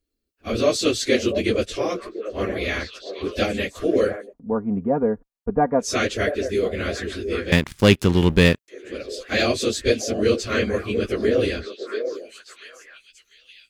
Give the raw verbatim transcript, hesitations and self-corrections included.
I was also scheduled to give a talk on React with .dot net Core, working together, but that got sidetracked as the organizers of the event flaked a little bit. What else? I also spent some real time working with Aurelia.